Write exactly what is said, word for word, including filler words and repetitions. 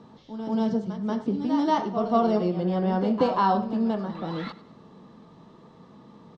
Uno de ellos es Maxi Spínola y por favor de bienvenida nuevamente a Agustín Bernasconi.